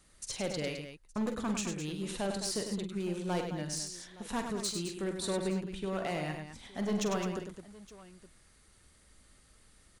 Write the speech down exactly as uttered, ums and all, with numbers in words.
headache. On the contrary, he felt a certain degree of lightness, a faculty for absorbing the pure air and enjoying the